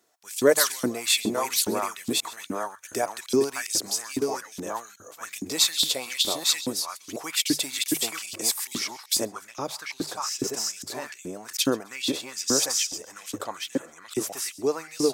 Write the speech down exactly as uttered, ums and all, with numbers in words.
With threats to our nation, no surround our adaptability is more important than ever. When conditions change, quick strategic thinking is crucial, and with obstacles consistently and determination is essential in overcoming them. It's this willingness